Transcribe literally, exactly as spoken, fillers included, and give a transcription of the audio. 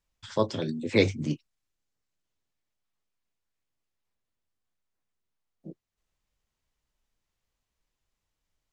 الفترة اللي فاتت دي.